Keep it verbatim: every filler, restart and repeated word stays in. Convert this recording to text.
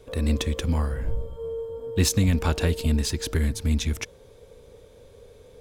and into tomorrow. Listening and partaking in this experience means you've